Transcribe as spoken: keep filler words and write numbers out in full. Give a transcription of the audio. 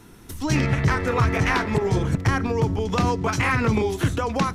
Fleet acting like an admiral. Admirable though, but animals don't walk